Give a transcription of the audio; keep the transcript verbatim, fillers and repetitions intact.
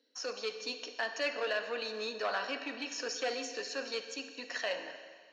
soviétique intègre la Volhynie dans la République socialiste soviétique d'Ukraine.